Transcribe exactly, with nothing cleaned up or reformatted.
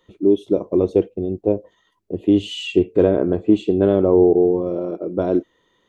فلوس، لا خلاص اركن انت. مفيش الكلام، مفيش ان انا لو آه، بقى